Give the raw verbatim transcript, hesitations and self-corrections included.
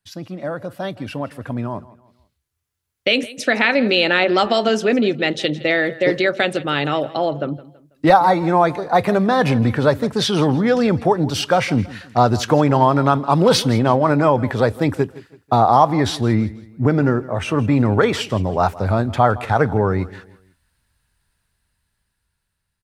I was thinking, Erica, thank you so much for coming on. Thanks for having me. And I love all those women you've mentioned. They're, they're dear friends of mine, all, all of them. Yeah, I, you know, I, I can imagine, because I think this is a really important discussion uh, that's going on, and I'm, I'm listening. I want to know, because I think that uh, obviously women are, are sort of being erased on the left, the entire category